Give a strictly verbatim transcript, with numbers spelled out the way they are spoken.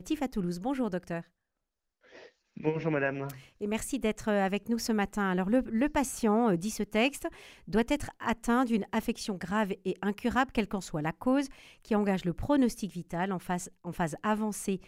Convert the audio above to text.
à Toulouse. Bonjour docteur. Bonjour madame. Et merci d'être avec nous ce matin. Alors le, le patient, dit ce texte, doit être atteint d'une affection grave et incurable, quelle qu'en soit la cause, qui engage le pronostic vital en phase, en phase avancée